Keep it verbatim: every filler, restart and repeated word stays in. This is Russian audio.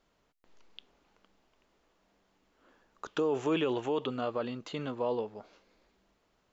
кто вылил воду на валентину валову